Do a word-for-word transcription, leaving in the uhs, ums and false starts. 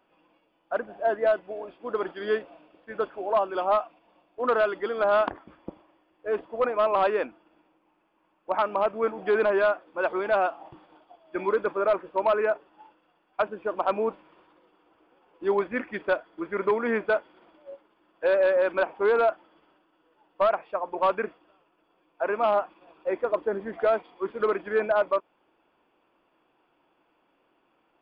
أرنت آدي آد بو إسكو دبر جبيي سيدتك الله لها ونرى الجلين لها إسكوبني ما الله هين وحن ما هدوين وجدنا هي مدحوينها جمهورية الفدرال في الصومالية حسن الشيخ محمود يوزير كيسا وزير دوليه كيسا مدحوينها فارح الشيخ عبد القادر الرماها أي كقبتين هشيش كاش ويسو دبر جبيي آد